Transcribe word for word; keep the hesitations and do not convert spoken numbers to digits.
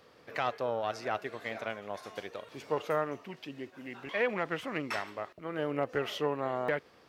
mercato asiatico che entra nel nostro territorio. Si sposteranno tutti gli equilibri. È una persona in gamba, non è una persona